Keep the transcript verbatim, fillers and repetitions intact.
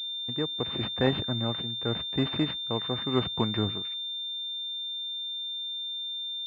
Ella persisteix en els intersticis dels ossos esponjosos.